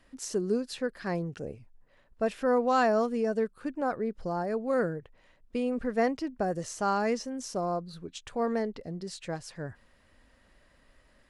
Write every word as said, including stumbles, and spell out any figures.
salutes her kindly, but for a while the other could not reply a word, being prevented by the sighs and sobs which torment and distress her.